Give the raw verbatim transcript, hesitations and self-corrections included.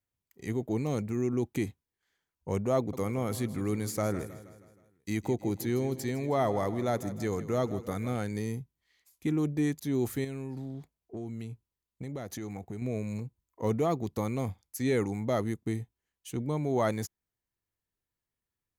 ìkookò náà dúró lókè, ọ̀dọ́ àgùntàn náà sì dúró nísàlẹ̀. Ìkookò tí ó ti ń wá àwáwí láti jẹ ọ̀dọ́ àgùntàn náà ní, kí ló dé tí o fi ń rú omi nígbà tí o mọ̀ pé mò ń mú? Ọ̀dọ́ àgùntàn náà tí ẹ̀rù ń bà wí pé, ṣùgbọ́n mo wà ní